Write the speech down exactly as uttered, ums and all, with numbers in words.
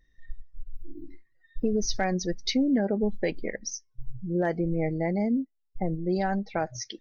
He was friends with two notable figures, Vladimir Lenin and Leon Trotsky.